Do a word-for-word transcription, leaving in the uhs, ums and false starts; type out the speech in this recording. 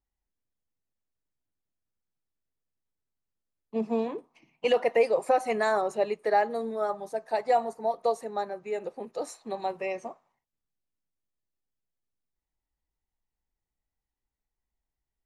Ujú. Y lo que te digo, fue hace nada, o sea, literal nos mudamos acá, llevamos como dos semanas viviendo juntos, no más de eso.